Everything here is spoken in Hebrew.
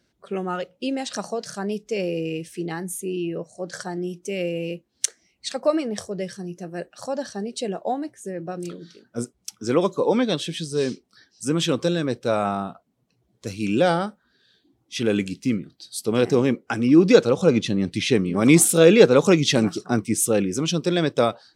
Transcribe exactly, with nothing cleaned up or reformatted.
כלומר, אם יש לך חוד חנית אה, פיננסי או חוד חנית, אה, יש לך כל מיני חודי חנית, אבל חוד החנית של העומק זה בא מיהודים. אז זה לא רק העומק, אני חושב שזה זה מה שנותן להם את התהילה של הלגיטימיות. זאת אומרת, הם אומרים, אני יהודי, אתה לא יכול להגיד שאני אנטישמי, או אני ישראלי, אתה לא יכול להגיד שאני אנטי ישראלי. זה מה שנותן להם